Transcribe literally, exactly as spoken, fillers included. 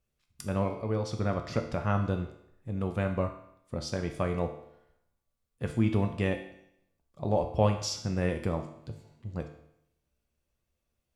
And we're also going to have a trip to Hampden in November for a semi-final. If we don't get a lot of points in the, like